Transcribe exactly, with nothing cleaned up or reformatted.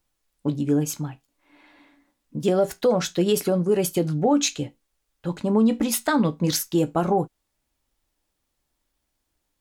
– удивилась мать. «Дело в том, что если он вырастет в бочке, то к нему не пристанут мирские пороки.